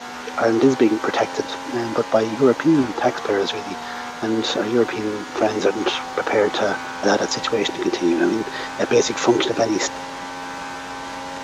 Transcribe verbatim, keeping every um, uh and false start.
Ireland is being protected, um, but by European taxpayers really, and our European friends aren't prepared to allow that situation to continue. I mean, a basic function of any